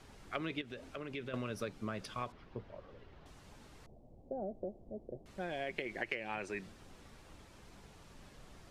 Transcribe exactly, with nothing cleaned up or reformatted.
I'm gonna give the I'm gonna give them one as like my top football related. Oh, okay, okay. I can't I can't honestly